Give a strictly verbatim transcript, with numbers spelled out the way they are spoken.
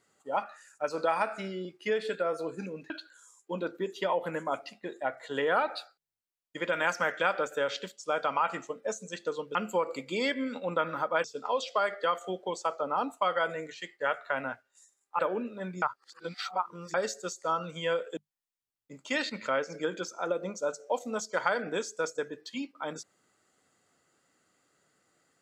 Ja, also da hat die Kirche da so hin und her. Und es wird hier auch in dem Artikel erklärt. Hier wird dann erstmal erklärt, dass der Stiftsleiter Martin von Essen sich da so eine Antwort gegeben und dann ein bisschen ausschweigt. Ja, Fokus hat da eine Anfrage an den geschickt, der hat keine. Da unten in dieser Schwachen heißt es dann hier, in Kirchenkreisen gilt es allerdings als offenes Geheimnis, dass der Betrieb eines